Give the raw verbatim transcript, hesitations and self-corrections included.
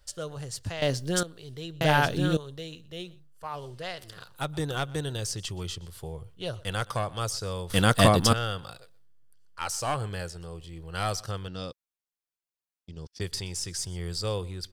stuff has passed them, and they passed them, know, and they they follow that now. I've been I've been in that situation before. Yeah, and I caught myself. And I caught at the my time. I, I saw him as an O G when I was coming up. You know, fifteen, sixteen years old. He was